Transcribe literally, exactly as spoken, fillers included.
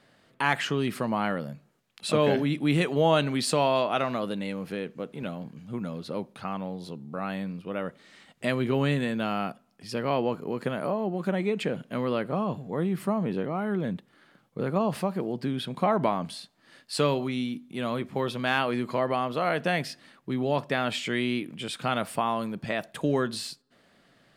actually from Ireland. So okay. we, we hit one. We saw, I don't know the name of it, but, you know, who knows? O'Connell's, O'Brien's, whatever. And we go in, and uh, he's like, oh, what, what can I, oh, what can I get you? And we're like, oh, where are you from? He's like, Ireland. We're like, oh, fuck it. We'll do some car bombs. So we, you know, he pours them out. We do car bombs. All right, thanks. We walk down the street, just kind of following the path towards